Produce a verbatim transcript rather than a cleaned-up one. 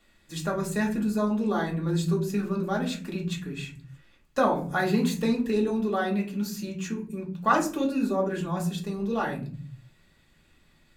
Estava certo de usar Onduline, mas estou observando várias críticas. Então, a gente tem telha Onduline aqui no sítio, em quase todas as obras nossas tem Onduline.